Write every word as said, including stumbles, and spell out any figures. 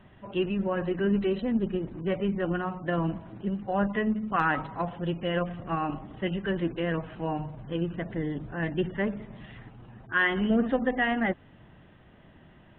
cavity wall regurgitation, because that is one of the important part of repair of uh, surgical repair of uh, heavy septal uh, defects. And most of the time, as